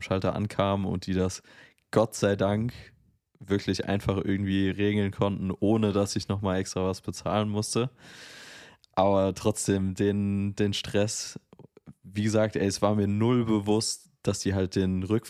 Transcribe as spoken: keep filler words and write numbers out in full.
Schalter ankamen und die das Gott sei Dank wirklich einfach irgendwie regeln konnten, ohne dass ich nochmal extra was bezahlen musste. Aber trotzdem den, den Stress, wie gesagt, ey, es war mir null bewusst, dass die halt den Rück,